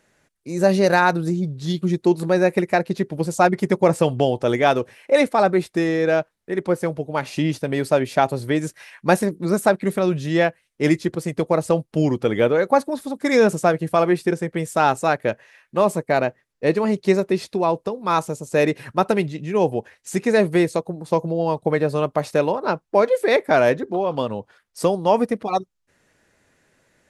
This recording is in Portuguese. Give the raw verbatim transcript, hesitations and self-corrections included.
exagerados e ridículos de todos, mas é aquele cara que, tipo, você sabe que tem o coração bom, tá ligado? Ele fala besteira, ele pode ser um pouco machista, meio, sabe, chato às vezes, mas você você sabe que no final do dia ele, tipo assim, tem o coração puro, tá ligado? É quase como se fosse uma criança, sabe? Que fala besteira sem pensar, saca? Nossa, cara. É de uma riqueza textual tão massa essa série. Mas também, de, de novo, se quiser ver só como, só como uma comédiazona pastelona, pode ver, cara. É de boa, mano. São nove temporadas.